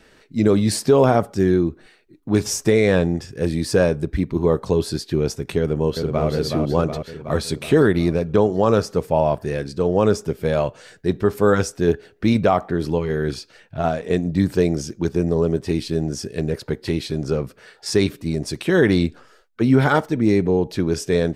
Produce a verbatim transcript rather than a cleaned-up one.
you know, you still have to withstand, as you said, the people who are closest to us, that care the most about us, who want our security, that don't want us to fall off the edge, don't want us to fail. They'd prefer us to be doctors, lawyers, uh, and do things within the limitations and expectations of safety and security. But you have to be able to withstand